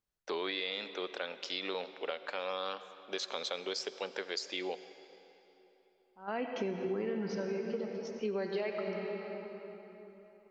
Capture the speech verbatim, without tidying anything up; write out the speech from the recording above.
Todo bien, todo tranquilo, por acá descansando este puente festivo. Ay, qué bueno, no sabía que era festivo allá. ¿Y cómo?